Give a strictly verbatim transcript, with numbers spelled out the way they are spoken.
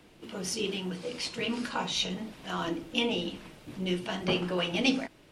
proceeding with extreme caution on any new funding going anywhere.